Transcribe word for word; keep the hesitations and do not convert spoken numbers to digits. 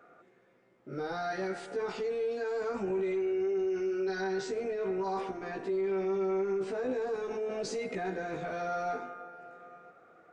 ما يفتح الله للناس من رحمة فلا ممسك لها